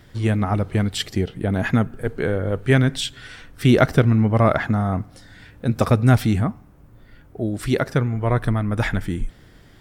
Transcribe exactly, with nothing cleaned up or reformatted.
على بيانيتش كتير. يعني احنا بيانيتش في اكتر من مباراة احنا انتقدنا فيها، وفي اكتر من مباراة كمان مدحنا فيه.